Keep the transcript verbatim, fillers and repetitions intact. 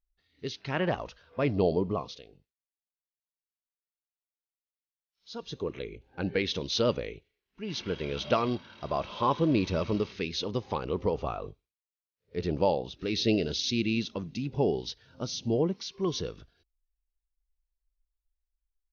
is carried out by normal blasting. Subsequently, and based on survey, pre-splitting is done about half a meter from the face of the final profile. It involves placing in a series of deep holes a small explosive